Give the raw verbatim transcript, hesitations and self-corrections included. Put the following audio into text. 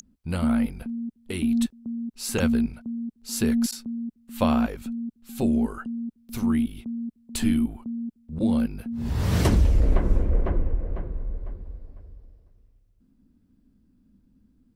nine, eight, seven, six, five, four, three, two, one.